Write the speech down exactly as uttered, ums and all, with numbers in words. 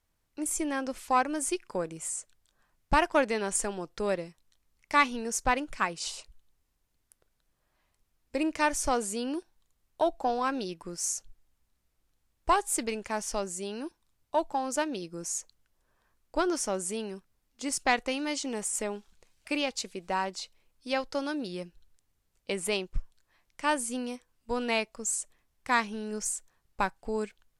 ensinando formas e cores. Para coordenação motora, carrinhos para encaixe. Brincar sozinho ou com amigos. Pode-se brincar sozinho ou com os amigos. Quando sozinho, desperta a imaginação, criatividade e autonomia. Exemplo: casinha, bonecos, carrinhos, parkour,